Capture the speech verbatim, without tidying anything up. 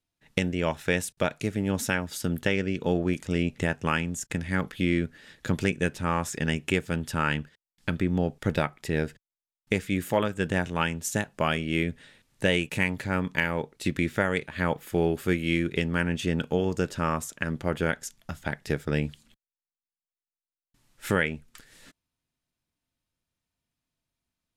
in the office, but giving yourself some daily or weekly deadlines can help you complete the task in a given time and be more productive. If you follow the deadline set by you, they can come out to be very helpful for you in managing all the tasks and projects effectively. Three.